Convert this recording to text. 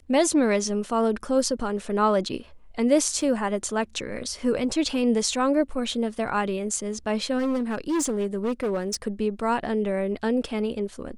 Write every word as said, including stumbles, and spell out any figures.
Mesmerism followed close upon phrenology, and this too had its lecturers, who entertained the stronger portion of their audiences by showing them how easily the weaker ones could be brought under an uncanny influence.